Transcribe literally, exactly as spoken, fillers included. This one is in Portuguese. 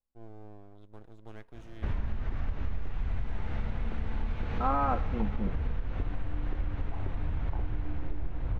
Os, bone- os bonecos de. Ah, sim, sim.